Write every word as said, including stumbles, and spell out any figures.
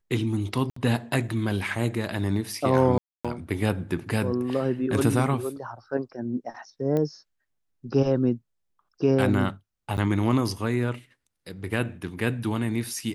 المنطاد ده اجمل حاجة، انا نفسي اعملها اه بجد بجد. والله، انت بيقول لي تعرف، بيقول لي حرفيا كان احساس جامد جامد. انا انا من وانا صغير بجد بجد وانا نفسي